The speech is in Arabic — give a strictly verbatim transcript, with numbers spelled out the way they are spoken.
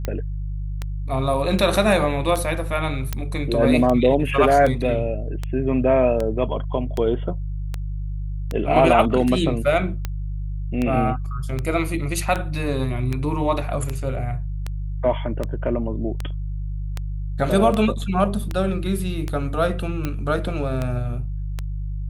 مختلف. لو الانتر خدها هيبقى الموضوع ساعتها فعلا ممكن تبقى لان ايه ما عندهمش صلاح لاعب شويتين. آه، السيزون ده جاب ارقام كويسه. هما الاعلى بيلعبوا عندهم كتيم مثلا. فاهم. م- م. فعشان كده مفي- مفيش حد يعني دوره واضح قوي في الفرقة يعني. صح، انت بتتكلم مظبوط. كان في آه، برضه ف- ماتش النهارده في الدوري الانجليزي، كان برايتون برايتون و